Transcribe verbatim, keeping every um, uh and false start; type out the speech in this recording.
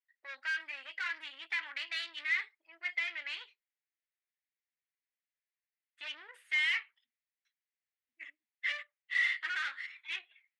Ủa con gì, cái con gì cái chân màu đen đen gì hả? Em quên tên rồi nè. Chính xác. À, em,